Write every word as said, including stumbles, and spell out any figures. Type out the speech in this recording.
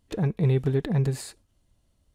and enable it, and this